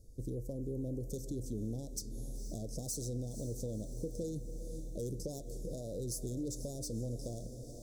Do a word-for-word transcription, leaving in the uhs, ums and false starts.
If you're a Farm Bureau member, fifty if you're not. Uh, classes in that one are filling up quickly. eight o'clock uh, is the English class, and one o'clock